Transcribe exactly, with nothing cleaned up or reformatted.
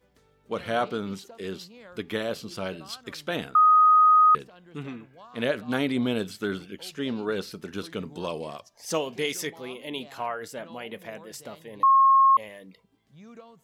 what happens is the gas inside it expands. Mm-hmm. And at ninety minutes, there's extreme risk that they're just going to blow up. So basically, any cars that might have had this stuff in it and